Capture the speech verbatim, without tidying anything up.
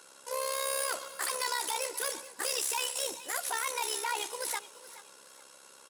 أنما غنمتم من شيء فأن لله خمسه